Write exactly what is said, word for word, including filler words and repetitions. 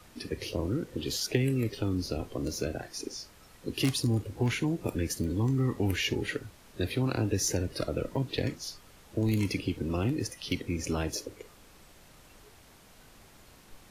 to the clone and just scale your clones up on the z-axis. It keeps them all proportional but makes them longer or shorter. Now if you want to add this setup to other objects, all you need to keep in mind is to keep these lights up.